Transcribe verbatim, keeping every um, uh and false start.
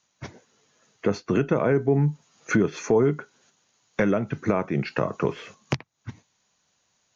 Das dritte Album, "Fürs Volk", erlangte Platin-Status.